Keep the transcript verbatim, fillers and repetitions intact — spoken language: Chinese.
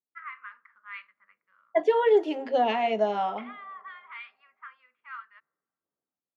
它还蛮可爱的，它的歌。它就是挺可爱的。对对对，还又唱又跳的。